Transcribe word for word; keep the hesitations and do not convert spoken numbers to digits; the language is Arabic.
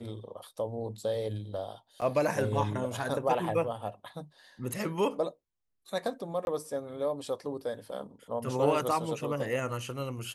الاخطبوط، زي ال اه، بلح زي البحر، ال- انا مش عارف انت بلح بتاكل بقى. البحر. بتحبه؟ بل انا اكلته مره بس، يعني اللي هو مش هطلبه تاني، فاهم؟ هو طب مش هو وحش بس مش طعمه هطلبه شبه تاني. ايه؟ انا عشان انا مش